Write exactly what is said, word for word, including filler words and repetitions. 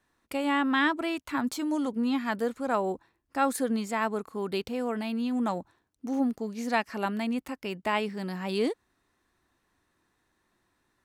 आमेरिकाया माब्रै थामथि मुलुगनि हादोरफोराव गावसोरनि जाबोरखौ दैथायहरनायनि उनाव बुहुमखौ गिज्रा खालामनायनि थाखाय दाय होनो हायो?